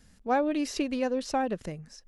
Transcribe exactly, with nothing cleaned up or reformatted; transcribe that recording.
Why would he see the other side of things?